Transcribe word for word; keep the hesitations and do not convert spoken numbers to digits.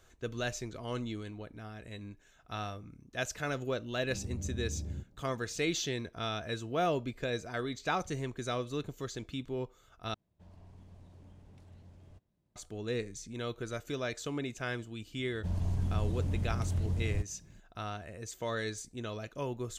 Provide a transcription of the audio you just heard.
the blessings on you and whatnot. And um, that's kind of what led us into this conversation uh, as well, because I reached out to him because I was looking for some people uh, gospel is, you know, because I feel like so many times we hear uh, what the gospel is uh, as far as, you know, like, oh, go